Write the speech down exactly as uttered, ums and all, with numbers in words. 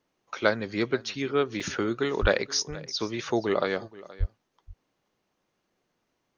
Kleine Wirbeltiere wie Vögel oder Echsen sowie Vogeleier.